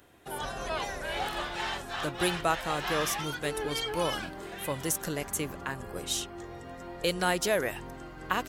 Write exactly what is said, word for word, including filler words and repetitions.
The Bring Back Our Girls movement was born from this collective anguish. In Nigeria,